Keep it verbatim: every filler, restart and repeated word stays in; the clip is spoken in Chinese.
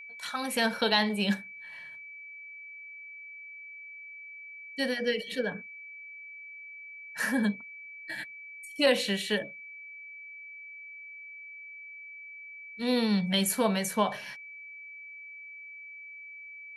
汤先喝干净。对对对，是的，确实是。嗯，没错没错。